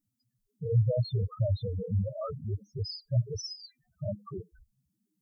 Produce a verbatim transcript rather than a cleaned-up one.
There is also a crossover into art with this compass concrete.